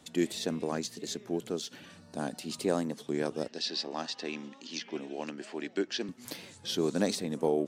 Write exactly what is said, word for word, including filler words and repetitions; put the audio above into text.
to do to symbolise to the supporters that he's telling the player that this is the last time he's going to warn him before he books him. So the next time the ball